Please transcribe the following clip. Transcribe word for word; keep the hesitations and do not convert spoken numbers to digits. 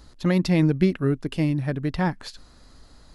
To maintain the beetroot, the cane had to be taxed.